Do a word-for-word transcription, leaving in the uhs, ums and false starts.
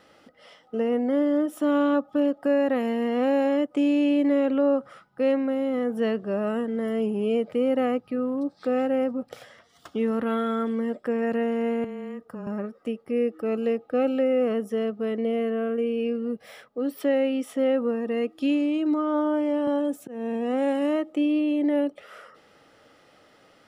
साफ करे तीन लोक में जगह नहीं तेरा क्यों करे यो राम करे कार्तिक कल कल अजब निरली उस ईश्वर की माया से तीन